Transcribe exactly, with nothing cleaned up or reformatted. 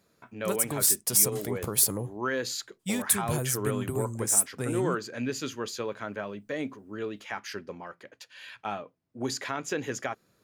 knowing Let's go how to, to deal something with personal. risk YouTube or how to really work with entrepreneurs. Thing. And this is where Silicon Valley Bank really captured the market. Uh, Wisconsin has got